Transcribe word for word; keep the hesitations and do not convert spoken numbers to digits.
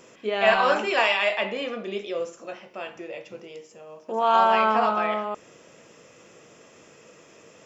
and honestly like I I didn't even believe it was gonna happen until the actual day itself cause I was like kind of like